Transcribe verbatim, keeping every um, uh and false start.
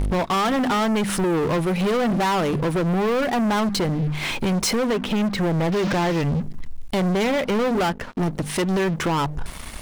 Well, on and on they flew, over hill and valley, over moor and mountain, until they came to another garden, and there ill luck let the fiddler drop.